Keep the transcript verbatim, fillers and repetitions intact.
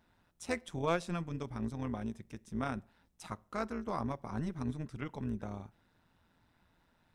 책 좋아하시는 분도 방송을 많이 듣겠지만 작가들도 아마 많이 방송 들을 겁니다.